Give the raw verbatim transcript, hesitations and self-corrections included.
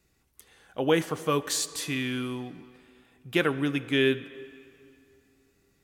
A way for folks to get a really good